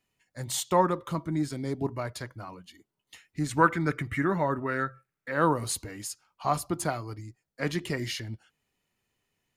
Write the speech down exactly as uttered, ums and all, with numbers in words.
and startup companies enabled by technology. He's worked in the computer hardware, aerospace, hospitality, education,